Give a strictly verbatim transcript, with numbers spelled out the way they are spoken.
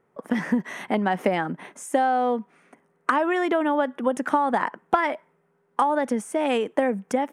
and my fam. So I really don't know what, what to call that. But all that to say, there have definitely